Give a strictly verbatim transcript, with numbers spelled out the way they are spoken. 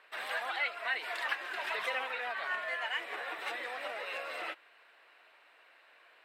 Oh, hey, Mari, ¿te quieres venir acá? De naranja.